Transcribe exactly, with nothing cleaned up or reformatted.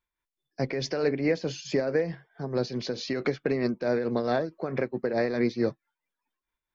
Aquesta alegria s'associava amb la sensació que experimentava el malalt quan recuperava la visió.